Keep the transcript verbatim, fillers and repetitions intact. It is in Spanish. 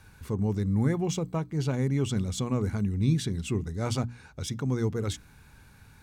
informó de nuevos ataques aéreos en la zona de Han Yunis, en el sur de Gaza, así como de operaciones